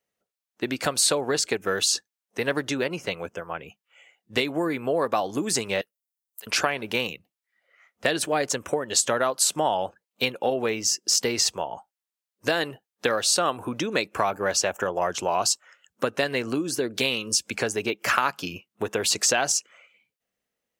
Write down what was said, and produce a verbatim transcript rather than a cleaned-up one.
They become so risk adverse, they never do anything with their money. They worry more about losing it than trying to gain. That is why it's important to start out small and always stay small. Then, there are some who do make progress after a large loss, but then they lose their gains because they get cocky with their success